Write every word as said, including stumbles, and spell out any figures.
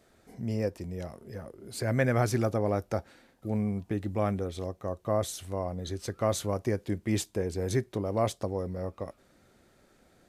mietin. Ja, ja sehän menee vähän sillä tavalla, että kun Peaky Blinders alkaa kasvaa, niin sitten se kasvaa tiettyyn pisteeseen. Sitten tulee vastavoima, joka